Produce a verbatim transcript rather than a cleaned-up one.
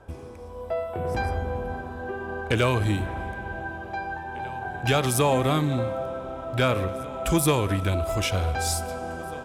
الهی گر زارم در تو زاریدن خوش است،